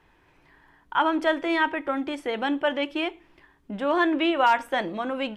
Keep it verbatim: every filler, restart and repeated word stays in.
अब हम चलते हैं यहाँ पे सत्ताईस पर। देखिए जोहन वी वाटसन मनोविज्ञान